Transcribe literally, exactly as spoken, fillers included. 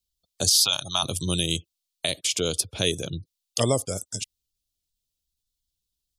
a certain amount of money extra to pay them. I love that.